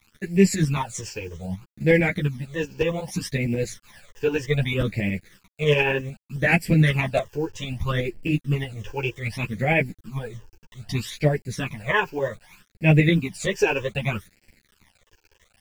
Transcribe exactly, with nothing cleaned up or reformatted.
this is not sustainable. They're not going to be, they won't sustain this. Philly's going to be okay. And that's when they had that fourteen play, eight minute and twenty-three second drive to start the second half where, now they didn't get six out of it. They got a